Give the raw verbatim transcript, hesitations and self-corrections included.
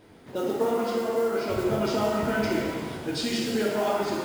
that the province of Alberta shall become a sovereign country and cease to be a province of